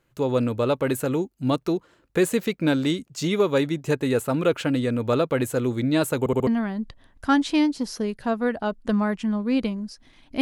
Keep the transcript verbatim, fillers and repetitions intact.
ತ್ವವನ್ನು ಬಲಪಡಿಸಲು ಮತ್ತು ಪೆಸಿಫಿಕ್ನಲ್ಲಿ ಜೀವವೈವಿಧ್ಯತೆಯ ಸಂರಕ್ಷಣೆಯನ್ನು ಬಲಪಡಿಸಲು ವಿನ್ಯಾಸಗೊಳಿಸಲಾಗಿದೆ.